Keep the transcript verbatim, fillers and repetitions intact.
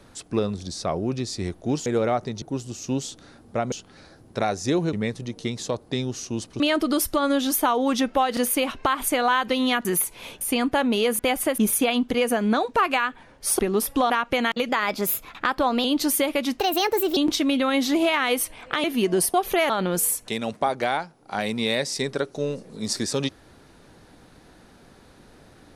os planos de saúde, esse recurso, melhorar o atendimento do SUS para trazer o rendimento de quem só tem o SUS. O rendimento dos planos de saúde pode ser parcelado em até sessenta meses e se a empresa não pagar pelos planos, há penalidades. Atualmente, cerca de trezentos e vinte milhões de reais a devidos sofrenos. Quem não pagar, a A N S entra com inscrição de